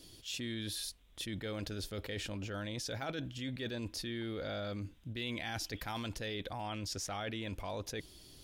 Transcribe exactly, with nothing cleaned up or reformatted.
choose to go into this vocational journey. So how did you get into um, being asked to commentate on society and politics?